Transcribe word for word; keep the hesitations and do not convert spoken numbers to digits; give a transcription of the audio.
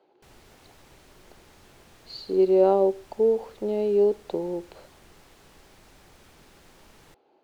сериал кухня ютуб